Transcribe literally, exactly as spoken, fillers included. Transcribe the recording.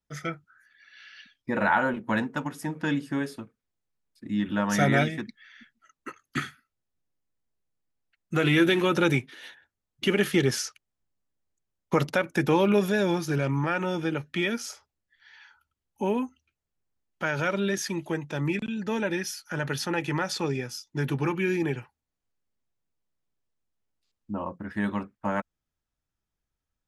Ajá. Qué raro, el cuarenta por ciento eligió eso. Y la O sea, mayoría eligió... nadie. Dale, yo tengo otra a ti. ¿Qué prefieres? ¿Cortarte todos los dedos de las manos, de los pies? ¿O pagarle cincuenta mil dólares a la persona que más odias de tu propio dinero? No, prefiero cort- pagar.